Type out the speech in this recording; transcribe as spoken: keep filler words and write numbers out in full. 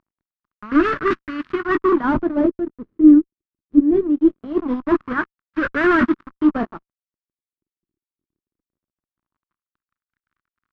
में इस पेशेवर की लापरवाही पर दुखती हूँ जिनने मिगी ये नहीं दस्या कि वह अज छुट्टी पर था।